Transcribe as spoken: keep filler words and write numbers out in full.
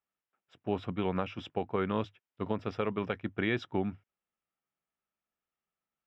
spôsobilo našu spokojnosť. Dokonca sa robil taký prieskum,